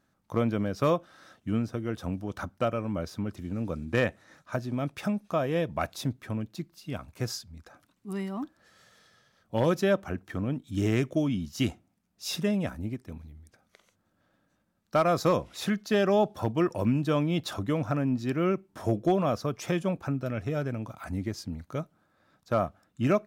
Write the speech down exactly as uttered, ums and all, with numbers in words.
그런 점에서 윤석열 정부답다라는 말씀을 드리는 건데 하지만 평가에 마침표는 찍지 않겠습니다. 왜요? 어제 발표는 예고이지 실행이 아니기 때문입니다. 따라서 실제로 법을 엄정히 적용하는지를 보고 나서 최종 판단을 해야 되는 거 아니겠습니까? 자, 이렇게